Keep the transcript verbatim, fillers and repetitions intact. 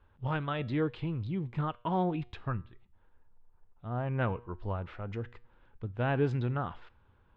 Why, my dear king, you've got all eternity." "I know it," replied Frederick, "but that isn't enough.